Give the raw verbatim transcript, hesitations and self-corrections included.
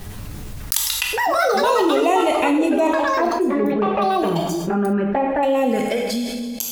Mɔlu la le anyigba hafi wòwɔe etɔ̃. Nɔnɔmetata la le edzi.